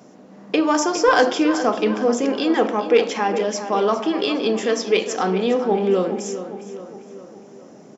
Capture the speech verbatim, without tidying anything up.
It was also accused of imposing inappropriate charges for locking in interest rates on new home loans.